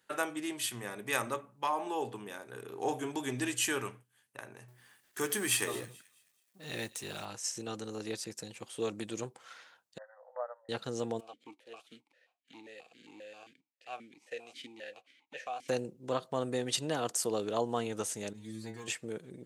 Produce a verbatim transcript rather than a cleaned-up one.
biriymişim yani. Bir anda bağımlı oldum yani. O gün bugündür içiyorum. Yani kötü bir şey. Evet ya, sizin adınıza gerçekten çok zor bir durum. Yani umarım yakın zamanda kurtulursun. Yine yine tam senin için yani. Şu an sen bırakmanın benim için ne artısı olabilir? Almanya'dasın yani. Yüz yüze görüşmüyor,